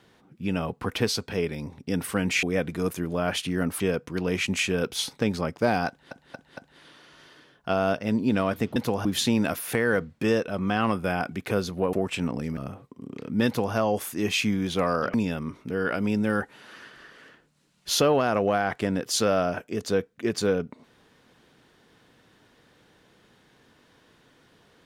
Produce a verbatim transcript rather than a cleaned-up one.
you know, participating in friendship we had to go through last year and relationships, things like that. Uh, and, you know, I think mental health, we've seen a fair bit amount of that because of what, fortunately, uh, mental health issues are, they're, I mean, they're so out of whack, and it's, uh, it's a, it's a,